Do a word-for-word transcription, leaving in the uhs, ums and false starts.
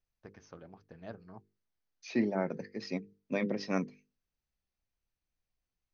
de que solemos tener, ¿no? Sí, la verdad es que sí. Muy impresionante.